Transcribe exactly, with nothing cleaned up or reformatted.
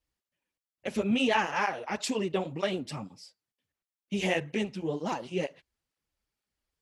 And for me, I, I, I truly don't blame Thomas. He had been through a lot. He had